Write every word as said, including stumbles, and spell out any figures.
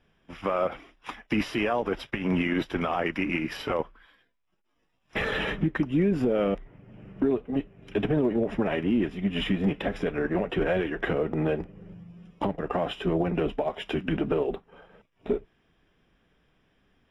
uh, V C L that's being used in the I D E. So you could use a really. It depends on what you want from an I D E. Is you could just use any text editor you want to edit your code and then pump it across to a Windows box to do the build.